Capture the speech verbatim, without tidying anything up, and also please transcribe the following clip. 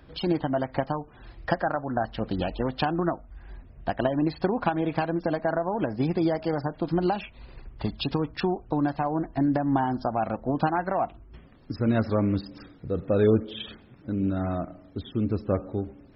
ችን የተመለከተው ከቀረቡላቸው ጥያቄዎች አንዱ ነው። ጠቅላይ ሚኒስትሩ ከአሜሪካ ድምጽ ለቀረበው ለዚህ ጥያቄ በሰጡት ምላሽ ትችቶቹ እውነታውን እንደማያንጸባርቁ ተናግረዋል። ሰኔ አስራ አምስት ተጠርጣሪዎች እና እሱን ተስታኮ